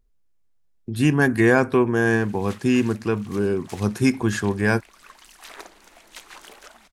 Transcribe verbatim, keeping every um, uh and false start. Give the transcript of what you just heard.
जी मैं गया तो मैं बहुत ही मतलब अ, बहुत ही खुश हो गया।